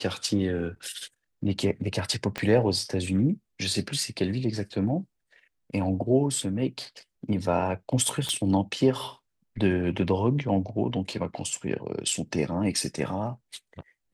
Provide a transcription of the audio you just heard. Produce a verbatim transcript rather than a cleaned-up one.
quartiers, euh, des, qua- des quartiers populaires aux États-Unis. Je sais plus c'est quelle ville exactement. Et en gros, ce mec, il va construire son empire de, de drogue, en gros. Donc, il va construire euh, son terrain, et cetera.